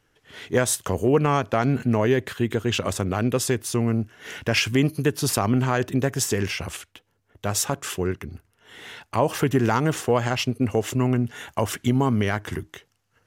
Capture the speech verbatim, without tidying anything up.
Erst Corona, dann neue kriegerische Auseinandersetzungen, der schwindende Zusammenhalt in der Gesellschaft. Das hat Folgen. Auch für die lange vorherrschenden Hoffnungen auf immer mehr Glück.